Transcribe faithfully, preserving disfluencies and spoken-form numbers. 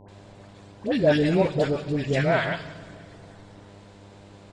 ليس بالمرتبط بالجماعة.